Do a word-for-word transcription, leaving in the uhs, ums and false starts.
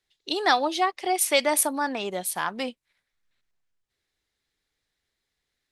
E não já crescer dessa maneira, sabe?